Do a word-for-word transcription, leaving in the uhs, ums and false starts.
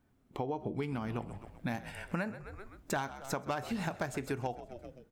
เพราะว่าผมวิ่งน้อยลงนะเพราะนั้นจากสัปดาห์ที่แล้ว แปดสิบจุดหก